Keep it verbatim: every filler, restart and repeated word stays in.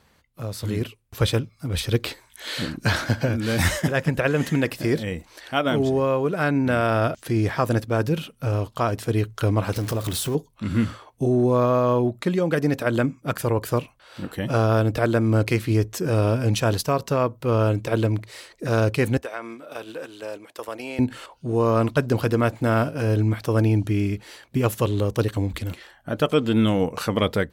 صغير وفشل أبشرك لكن تعلمت منه كثير. هذا والآن في حاضنة بادر قائد فريق مرحلة انطلاق للسوق، وكل يوم قاعدين نتعلم أكثر وأكثر. أوكي. آه نتعلم كيفية آه إنشاء الستارت اب، آه نتعلم آه كيف ندعم المحتضنين ونقدم خدماتنا المحتضنين بأفضل طريقة ممكنة. أعتقد أنه خبرتك